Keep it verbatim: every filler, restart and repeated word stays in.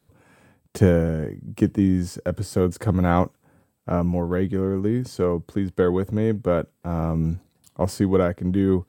to get these episodes coming out uh, more regularly. So please bear with me, but um, I'll see what I can do